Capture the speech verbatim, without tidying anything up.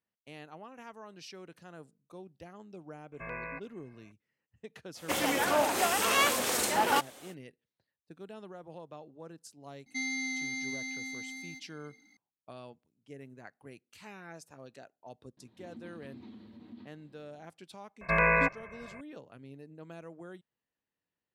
And I wanted to have her on the show to kind of go down the rabbit hole, literally, because her in it, to go down the rabbit hole about what it's like to direct her first feature, uh, getting that great cast, how it got all put together, and and uh, after talking to her, the struggle is real. I mean, no matter where you